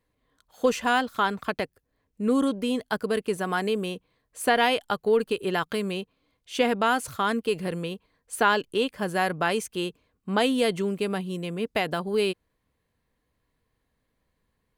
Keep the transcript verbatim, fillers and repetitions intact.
خوشحال خان خٹک نور الدین اکبر کے زمانے میں سرائے اکوڑ کے علاقے میں شھباز خان کے گھر میں سال ایک ہزار بایس کے مئی یا جون کے مہینے میں پیدا ہوئے ۔